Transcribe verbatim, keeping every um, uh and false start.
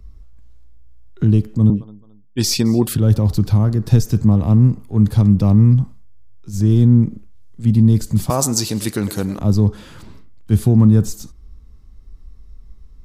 legt man ein bisschen Mut vielleicht auch zutage, testet mal an und kann dann sehen, wie die nächsten Phasen sich entwickeln können. Also bevor man jetzt